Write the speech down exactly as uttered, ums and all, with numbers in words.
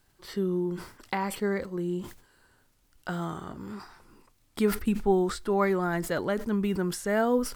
to accurately um, give people storylines that let them be themselves,